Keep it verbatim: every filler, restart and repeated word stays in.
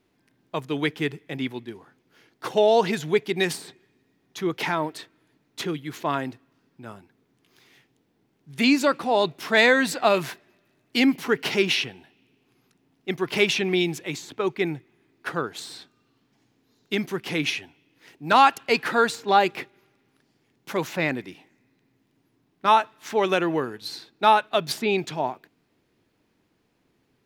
of the wicked and evildoer. Call his wickedness to account till you find none. These are called prayers of imprecation. Imprecation means a spoken curse. Imprecation. Not a curse like profanity. Not four-letter words. Not obscene talk.